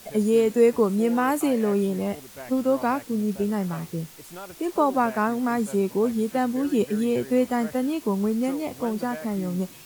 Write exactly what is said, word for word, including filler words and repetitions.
အရေးအသွေးကိုမြင်မားစေလိုရင်လည်းသူတို့ကကူညီပေးနိုင်ပါတယ်။တင်ပေါ်ပါကောင်းမှရေကိုရေတန်ဘူးရေအရေးအသွေးတိုင်းတစ်နေ့ကိုငွေညံ့ညံ့ကုန်ကြခံရုံနဲ့